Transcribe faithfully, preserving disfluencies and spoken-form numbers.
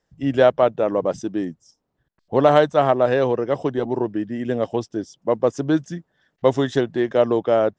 ile a patalwa basebetsi ho la ha etsahala he hore ka kgwedi ya borobedi ile nga hostess ba basebetsi ba fuwe tjhelete e kalo ka